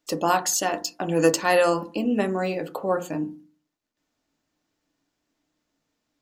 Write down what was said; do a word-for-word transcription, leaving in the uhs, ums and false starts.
to box set under the title In Memory of Quorthon.